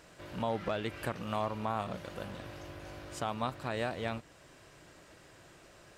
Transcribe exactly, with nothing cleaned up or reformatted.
mau balik ke normal katanya. Sama kayak yang